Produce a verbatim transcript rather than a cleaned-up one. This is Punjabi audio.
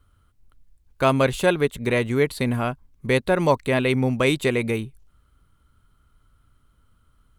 ਕਾਮਰਸ਼ਲ ਵਿੱਚ ਗ੍ਰੈਜੁਏਟ ਸਿਨਹਾ ਬਿਹਤਰ ਮੌਕਿਆਂ ਲਈ ਮੁੰਬਈ ਚਲੇ ਗਈ।